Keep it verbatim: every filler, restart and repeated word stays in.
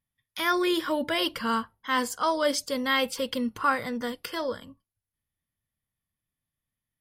Ali Hobeika has always denied taking part in the killing.